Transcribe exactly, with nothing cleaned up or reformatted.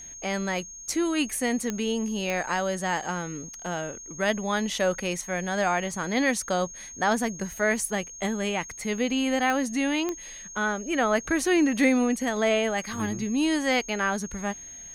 And like two weeks into being here, I was at um a Red One showcase for another artist on Interscope. That was like the first like L A activity that I was doing. Um, you know, like pursuing the dream, moving to L A. Like I want to mm-hmm. do music, and I was a professional.